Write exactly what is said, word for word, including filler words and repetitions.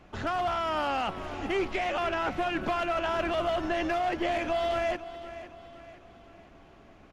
¡Java! ¡Y qué golazo el palo largo donde no llegó!